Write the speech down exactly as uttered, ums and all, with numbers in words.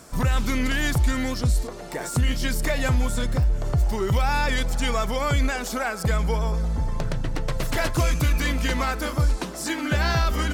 Правда, риск и мужество, космическая музыка вплывает в деловой наш разговор. В какой-то дымке матовой земля вылетает.